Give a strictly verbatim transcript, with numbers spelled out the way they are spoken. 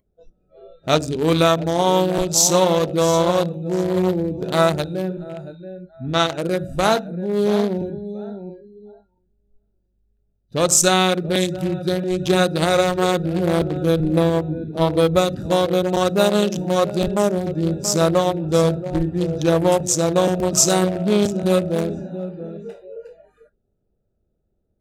از علما سادات بود، اهل معرفت بود، تا سر بیتوته میکرد حرم ابی عبدالله. عاقبت خواب مادرش فاطمه رو دید، سلام داد، بیبی جواب سلام و سنگین داده.